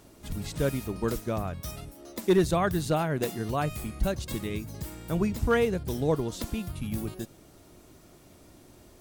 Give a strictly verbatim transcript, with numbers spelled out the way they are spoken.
as we study the Word of God. It is our desire that your life be touched today, and we pray that the Lord will speak to you with this